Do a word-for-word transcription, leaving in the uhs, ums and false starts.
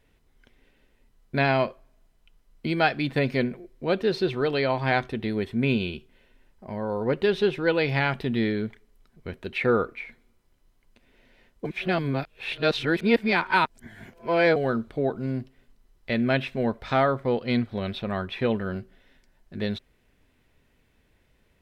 Now, you might be thinking, what does this really all have to do with me? Or what does this really have to do with the church? More important and much more powerful influence on our children than